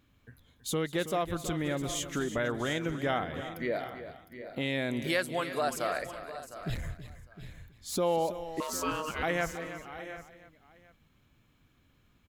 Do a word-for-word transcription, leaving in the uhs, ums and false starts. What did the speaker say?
So it gets so offered it gets to me on the street by a random guy. Yeah. And he has one glass eye. So I have...